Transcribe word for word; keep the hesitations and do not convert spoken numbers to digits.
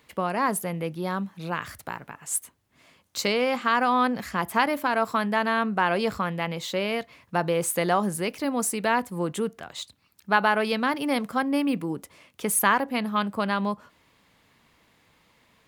باره از زندگیم رخت بربست. چه هر آن خطر فراخواندنم برای خواندن شعر و به اصطلاح ذکر مصیبت وجود داشت و برای من این امکان نمی بود که سر پنهان کنم و